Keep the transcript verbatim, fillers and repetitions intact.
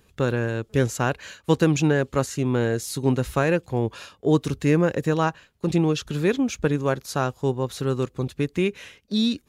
para pensar. Voltamos na próxima segunda-feira com outro tema. Até lá, continua a escrever-nos para eduardo sá arroba observador ponto pt e